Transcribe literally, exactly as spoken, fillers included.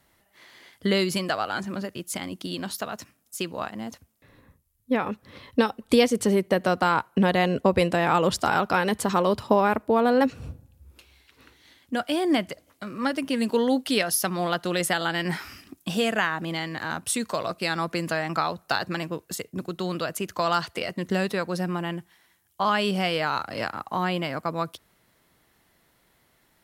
löysin tavallaan semmoiset itseäni kiinnostavat sivuaineet. Joo. No tiesitkö sitten tota, noiden opintojen alusta alkaen, että sä haluat H R-puolelle? No en, että mä jotenkin niin kuin lukiossa mulla tuli sellainen herääminen ä, psykologian opintojen kautta, että mä niin kuin, niin kuin tuntui, että sit kolahti, että nyt löytyy joku semmoinen aihe ja, ja aine, joka mua